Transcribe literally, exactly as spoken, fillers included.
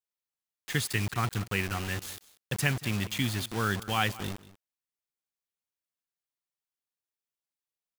Tristan contemplated on this, attempting to choose his words wisely.